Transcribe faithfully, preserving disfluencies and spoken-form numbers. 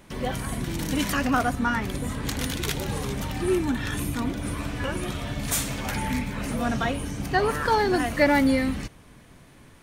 Yes. What are you talking about? That's mine. What do you want to have some? You want a bite? That looks color looks good on you.